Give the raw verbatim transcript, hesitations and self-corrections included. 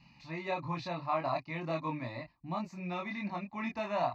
ಶ್ರೇಯಾ ಘೋಷಾಲ್ ಹಾಡ ಕೇಳ್ದಾಗೊಮ್ಮೆ ಮನ್ಸ್ ನವಿಲಿನ್ ಹಂಗ್ ಕುಣಿತದ.